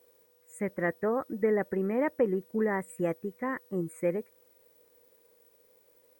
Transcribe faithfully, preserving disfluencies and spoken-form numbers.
Se trató de la primera película asiática en ser exhibida en cines.